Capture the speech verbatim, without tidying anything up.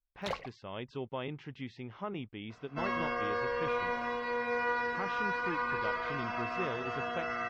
pesticides or by introducing honeybees that might not be as efficient. Passion fruit production in Brazil is affected